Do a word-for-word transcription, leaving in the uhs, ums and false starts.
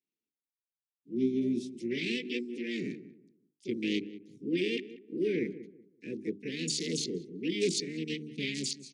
We use drag and drop to make quick work of the process of reassigning tasks